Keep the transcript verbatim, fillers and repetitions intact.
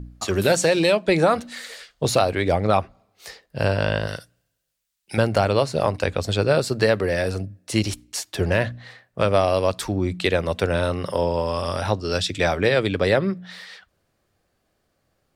Så du deg selv opp, ikke sant? Og så er du i gang da. Eh, men der og da, så ante jeg hva som skjedde, så det ble en sånn dritt-turné. Og jeg var, var to uker igjen av turneen, og jeg hadde det skikkelig jævlig, og ville bare hjem.